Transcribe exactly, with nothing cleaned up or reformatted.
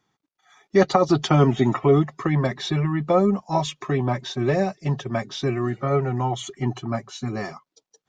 Yet other terms include premaxillary bone, os premaxillaire, intermaxillary bone, and os intermaxillaire.